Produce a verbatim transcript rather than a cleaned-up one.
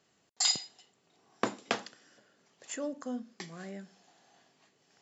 пчелка майя